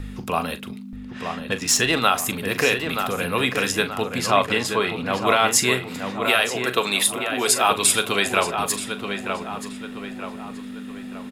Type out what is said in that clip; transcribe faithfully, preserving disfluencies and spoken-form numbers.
tú planétu. Medzi sedemnástimi dekrétmi, ktoré nový prezident podpísal v deň svojej inaugurácie, je aj opätovný vstup ú es á do Svetovej zdravotníckej.